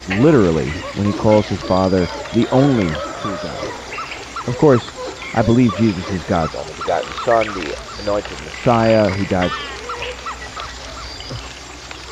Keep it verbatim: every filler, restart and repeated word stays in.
literally when he calls his Father the only true God. Of course, I believe Jesus is God's only begotten Son, the anointed Messiah who died